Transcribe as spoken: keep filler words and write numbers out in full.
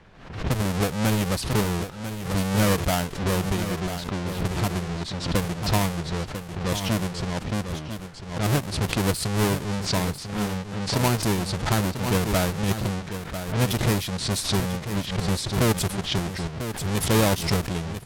something that many of us feel we know about well-being in schools from having and spending time with, uh, with our students and our pupils. And I hope this will give us some real insights and some ideas of how we can go about making an education system which can be supportive for children, and if they are struggling,